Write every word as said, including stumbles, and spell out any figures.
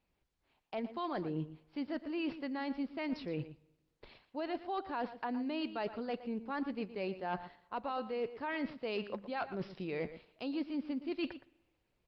and formally since at least the nineteenth century. Weather forecasts are made by collecting quantitative data about the current state of the atmosphere and using scientific